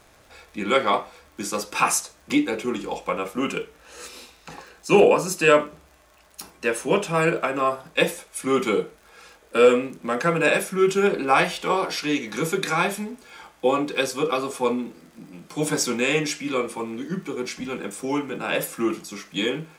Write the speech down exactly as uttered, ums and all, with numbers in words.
die Löcher, bis das passt. Geht natürlich auch bei einer Flöte. So, was ist der, der Vorteil einer F-Flöte? Ähm, man kann mit der F-Flöte leichter schräge Griffe greifen und es wird also von professionellen Spielern, von geübteren Spielern empfohlen, mit einer F-Flöte zu spielen.